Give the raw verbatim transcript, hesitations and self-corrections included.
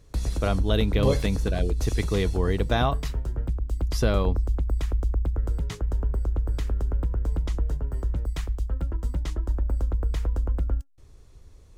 but I'm letting go what? of things that I would typically have worried about. So